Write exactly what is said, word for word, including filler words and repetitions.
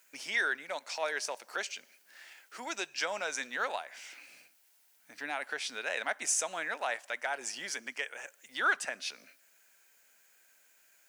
here and you don't call yourself a Christian, who are the Jonahs in your life? If you're not a Christian today, there might be someone in your life that God is using to get your attention.